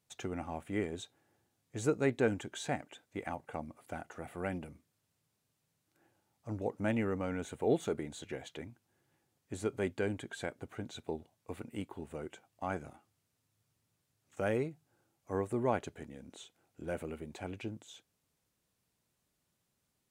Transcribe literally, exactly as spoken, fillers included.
two and a half years is that they don't accept the outcome of that referendum. And what many Remoaners have also been suggesting is that they don't accept the principle of an equal vote either. They are of the right opinions, level of intelligence,